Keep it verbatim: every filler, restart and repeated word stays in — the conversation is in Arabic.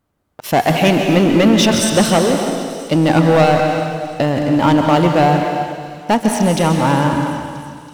فالحين من من شخص دخل إنه هو إن أنا طالبة ثلاثة سنة جامعة